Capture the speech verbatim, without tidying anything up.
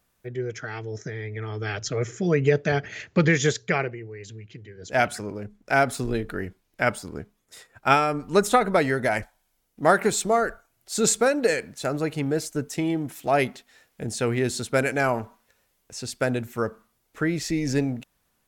I do the travel thing and all that. So I fully get that, but there's just got to be ways we can do this better. Absolutely. Absolutely agree. Absolutely. Um, let's talk about your guy, Marcus Smart, suspended. Sounds like he missed the team flight. And so he is suspended now, suspended for a preseason